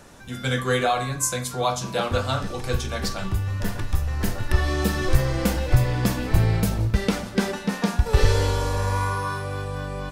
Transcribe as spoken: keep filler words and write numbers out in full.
You've been a great audience. Thanks for watching Down to Hunt. We'll catch you next time.